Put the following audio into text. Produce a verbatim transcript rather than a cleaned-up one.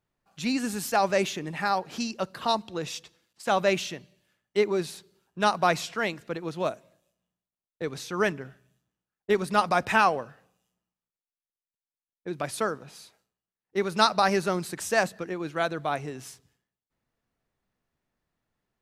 Jesus' salvation and how he accomplished salvation. It was not by strength, but it was what? It was surrender. It was not by power. It was by service. It was not by his own success, but it was rather by his